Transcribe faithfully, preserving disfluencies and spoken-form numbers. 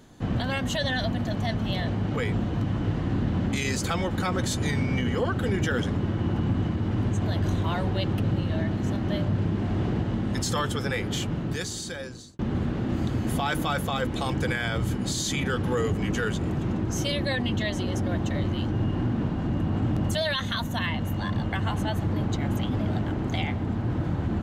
And I'm sure they're not open till ten p m Wait, is Time Warp Comics in New York or New Jersey? It's in like Harwick, New York or something. It starts with an H. This says five five five Pompton Avenue, Cedar Grove, New Jersey. Cedar Grove, New Jersey is North Jersey. It's where the Real Housewives live. Real Housewives of New Jersey, and they live up there.